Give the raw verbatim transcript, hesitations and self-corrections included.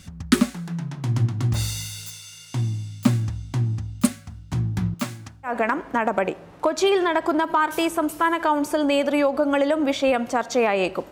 നടപടി. കൊച്ചിയിൽ നടക്കുന്ന പാർട്ടി സംസ്ഥാന കൗൺസിൽ നേതൃയോഗങ്ങളിലും വിഷയം ചർച്ചയായേക്കും.